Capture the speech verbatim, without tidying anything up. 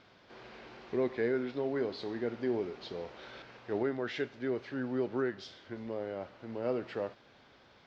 But okay, there's no wheels, so we got to deal with it. So got way more shit to deal with three-wheeled rigs in my uh, in my other truck.